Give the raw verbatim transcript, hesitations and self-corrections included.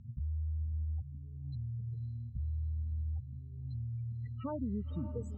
How do you keep this